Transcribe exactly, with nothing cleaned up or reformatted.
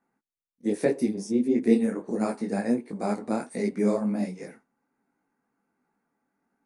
Gli effetti visivi vennero curati da Eric Barba e Björn Mayer.